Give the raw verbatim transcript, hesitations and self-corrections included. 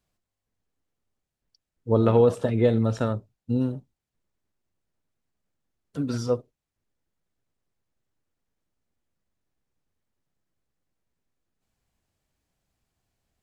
ولا هو استعجال مثلا؟ امم. بالظبط.